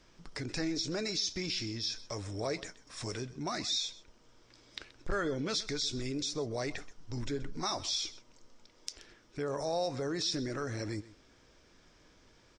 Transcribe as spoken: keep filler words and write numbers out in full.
contains many species of white-footed mice. Periomiscus means the white-booted mouse. They are all very similar, having